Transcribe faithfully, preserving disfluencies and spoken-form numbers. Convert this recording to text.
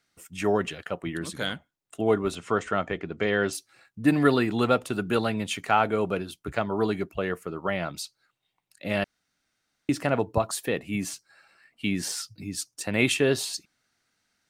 Georgia a couple years okay. ago. Floyd was a first-round pick of the Bears. Didn't really live up to the billing in Chicago, but has become a really good player for the Rams. And he's kind of a Bucs fit. He's he's he's tenacious,